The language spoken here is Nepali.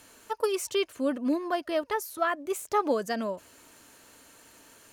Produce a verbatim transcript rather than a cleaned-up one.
त्यहाँको स्ट्रिट फुड मुम्बईको एउटा स्वादिष्ट भोजन हो।